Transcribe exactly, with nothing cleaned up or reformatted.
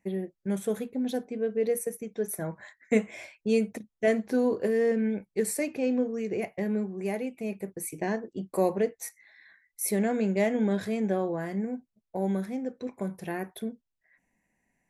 ver não sou rica, mas já estive a ver essa situação. E entretanto, hum, eu sei que a imobiliária, a imobiliária tem a capacidade e cobra-te, se eu não me engano, uma renda ao ano ou uma renda por contrato